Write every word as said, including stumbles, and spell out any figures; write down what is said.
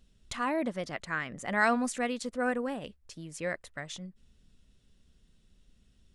tired of it at times and are almost ready to throw it away, to use your expression.